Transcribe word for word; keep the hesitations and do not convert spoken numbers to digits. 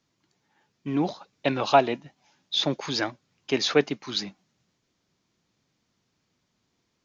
Nour aime Khaled, son cousin, qu'elle souhaite épouser.